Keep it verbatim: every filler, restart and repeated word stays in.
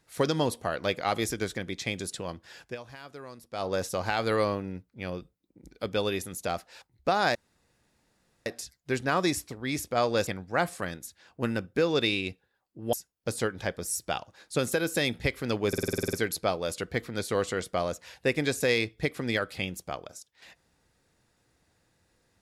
for the most part. Like, obviously there's going to be changes to them. They'll have their own spell list. They'll have their own, you know, abilities and stuff. But there's now these three spell lists in reference when an ability wants a certain type of spell. So instead of saying pick from the wizard spell list or pick from the sorcerer spell list, they can just say pick from the arcane spell list.